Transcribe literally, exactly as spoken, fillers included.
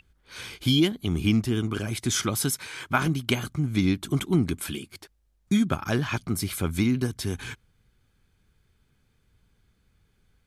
Hier, im hinteren Bereich des Schlosses, waren die Gärten wild und ungepflegt. Überall hatten sich verwilderte,